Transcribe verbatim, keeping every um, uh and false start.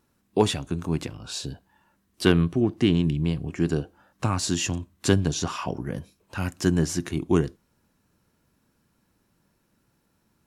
我想跟各位讲的是，整部电影里面，我觉得大师兄真的是好人，他真的是可以为了